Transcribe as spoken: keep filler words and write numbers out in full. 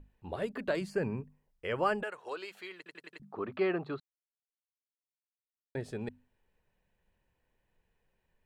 Mike Tyson Evander Holyfield కొరికేయడం చూసి